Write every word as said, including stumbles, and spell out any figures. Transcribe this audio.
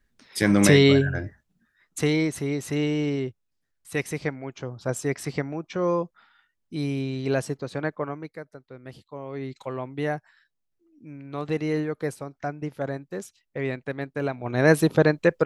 siendo un médico de Sí, la nada. sí, sí, sí, sí exige mucho, o sea, sí exige mucho y la situación económica tanto en México y Colombia no diría yo que son tan diferentes. Evidentemente la moneda es diferente,